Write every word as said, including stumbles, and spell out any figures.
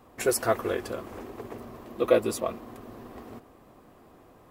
interest calculator. Look at this one.